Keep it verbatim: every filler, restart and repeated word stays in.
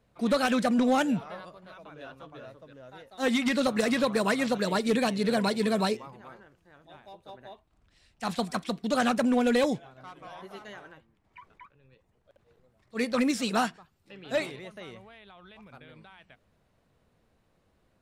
กูต้องการดูจำนวนเออยืนยืนตัวศพเหลือยืนศพเหลือไว้ยืนศพเหลือไว้ยืนด้วยกันยืนด้วยกันไว้ยืนด้วยกันไว้จับศพจับศพกูต้องการนับจำนวนเร็วๆตรงนี้ตรงนี้มีสี่ป่ะเฮ้ยเราเล่นเหมือนเดิมได้แต่